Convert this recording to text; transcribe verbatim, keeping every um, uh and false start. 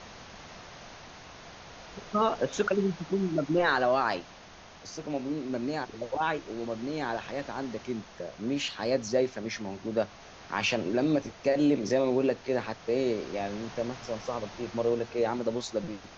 اه الثقه لازم تكون مبنيه على وعي. الثقه مبني- مبنيه على وعي، ومبنيه على حياه عندك انت، مش حياه زايفه مش موجوده. عشان لما تتكلم زي ما بقول لك كده، حتى ايه يعني، انت مثلا صاحبك تيجي في مره يقول لك ايه يا عم ده بص ده